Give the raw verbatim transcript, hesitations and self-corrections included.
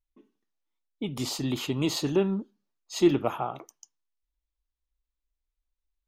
I d-isellken islem si lebḥer.